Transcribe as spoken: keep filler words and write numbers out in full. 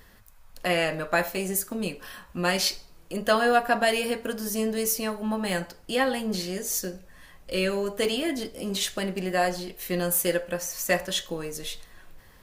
É, meu pai fez isso comigo. Mas, então eu acabaria reproduzindo isso em algum momento. E além disso, eu teria indisponibilidade financeira para certas coisas.